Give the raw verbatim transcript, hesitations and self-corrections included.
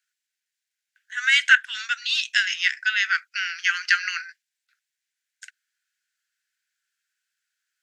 ทำไมตัดผมแบบนี้อะไรเงี้ยก็เลยแบบอืมยอมจำนน